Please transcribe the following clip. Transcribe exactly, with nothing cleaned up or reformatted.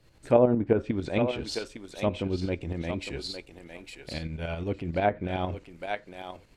coloring because he was anxious. Because he was Something anxious. was making him Something anxious. Was making him anxious. And uh, looking back now, looking back now,